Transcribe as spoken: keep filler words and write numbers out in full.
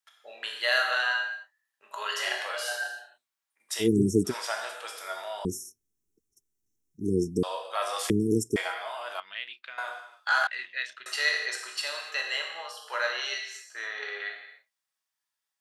humillada, goleada. Sí, pues, sí, en los últimos años pues tenemos los do, las dos finales que ganó el América. Ah, escuché, escuché un tenemos por ahí, este...